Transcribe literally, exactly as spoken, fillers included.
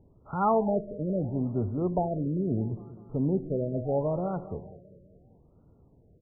How much energy does your body need to neutralize all that acid?